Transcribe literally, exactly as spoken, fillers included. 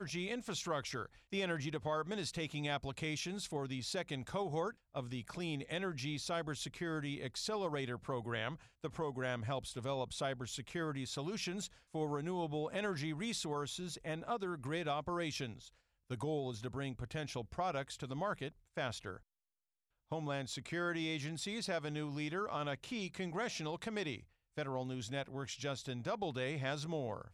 energy infrastructure. The Energy Department is taking applications for the second cohort of the Clean Energy Cybersecurity Accelerator Program. The program helps develop cybersecurity solutions for renewable energy resources and other grid operations. The goal is to bring potential products to the market faster. Homeland Security agencies have a new leader on a key congressional committee. Federal News Network's Justin Doubleday has more.